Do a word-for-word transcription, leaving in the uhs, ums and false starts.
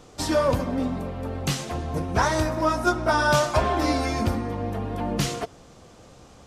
Showed me what life was about.